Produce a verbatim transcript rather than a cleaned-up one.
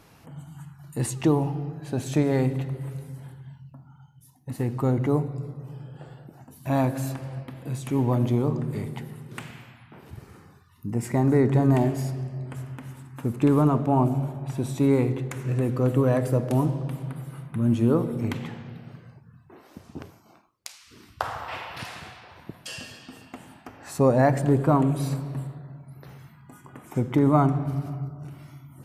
S two sixty-eight is equal to X is to one hundred eight. This can be written as fifty-one upon sixty-eight is equal to X upon one hundred eight. So X becomes fifty-one